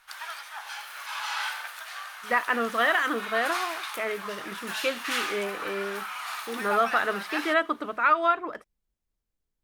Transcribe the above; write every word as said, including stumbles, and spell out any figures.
لأ أنا وصغيرة أنا وصغيرة كانت ب مش مشكلتي آآ آآ النضافة، أنا مشكلتي إن أنا كنت باتعور وقت